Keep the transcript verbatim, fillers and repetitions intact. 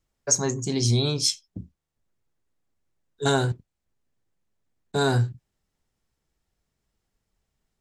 mais inteligente. Ah, ah.